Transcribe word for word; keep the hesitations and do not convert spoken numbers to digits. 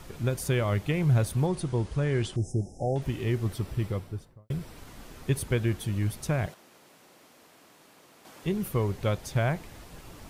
let's say our game has multiple players who should all be able to pick up this coin, it's better to use tag. info.tag